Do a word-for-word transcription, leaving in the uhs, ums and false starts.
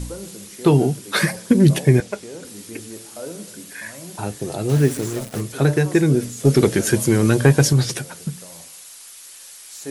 どうみたいな。あ、その、あのですよね。あの、空手やってるんです。とかっていう説明を何回かしました。